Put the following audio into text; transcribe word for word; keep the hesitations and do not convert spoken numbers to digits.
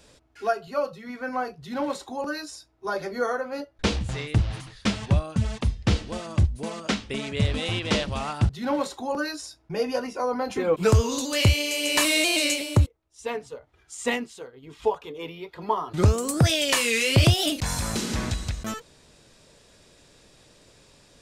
Like, yo, do you even, like, do you know what school is? Like, have you heard of it? See, what, what, what, baby, baby, what? Do you know what school is? Maybe at least elementary? Yo. No way! Censor. Censor, you fucking idiot. Come on. No way!